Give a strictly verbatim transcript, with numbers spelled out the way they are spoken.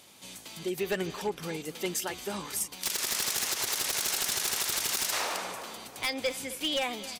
They've even incorporated things like those. And this is the end.